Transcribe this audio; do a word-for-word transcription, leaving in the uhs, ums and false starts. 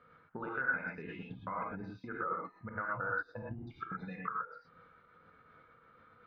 The Lake Irvine station is brought into Cedar Grove, Merrill Heights, and East Springs neighborhoods.